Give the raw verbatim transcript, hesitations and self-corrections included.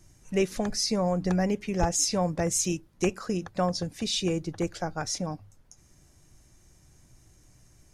les fonctions de manipulation basiques décrites dans un fichier de déclaration.